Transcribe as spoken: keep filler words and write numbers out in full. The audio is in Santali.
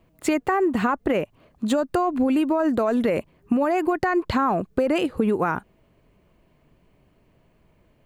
ᱪᱮᱛᱟᱱ ᱫᱷᱟᱯ ᱨᱮ ᱡᱚᱛᱚ ᱵᱷᱩᱞᱤᱵᱚᱞ ᱫᱚᱞ ᱨᱮ ᱢᱚᱬᱮ ᱜᱚᱴᱟᱝ ᱴᱷᱟᱣ ᱯᱮᱨᱮᱡ ᱦᱩᱭᱩᱜᱼᱟ ᱾